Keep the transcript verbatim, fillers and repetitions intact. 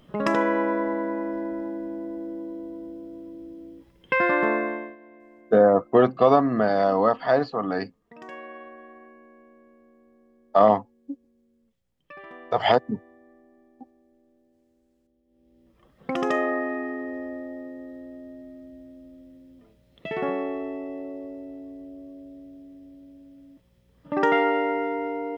آه، كرة قدم، آه، واقف حارس ولا ايه؟ اه. طب حلو.